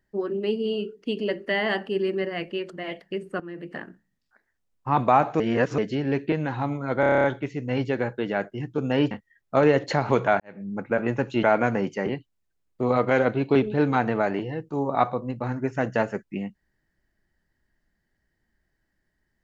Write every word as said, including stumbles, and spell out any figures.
Phone में ही ठीक लगता है, अकेले में रह के बैठ के समय बिताना। हाँ, बात तो ये है जी, लेकिन हम अगर किसी नई जगह पे जाते हैं तो नई, और ये अच्छा होता है, मतलब इन सब चीज आना नहीं चाहिए। तो अगर अभी कोई हम्म। फिल्म आने वाली है तो आप अपनी बहन के साथ जा सकती हैं।